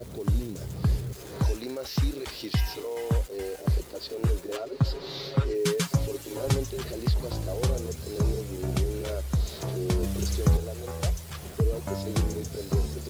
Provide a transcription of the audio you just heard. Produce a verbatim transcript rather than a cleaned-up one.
Colima. Colima sí registró eh, afectaciones graves. Eh, afortunadamente en Jalisco hasta ahora no tenemos ninguna eh, cuestión de la lamentar, pero hay que seguir muy pendientes.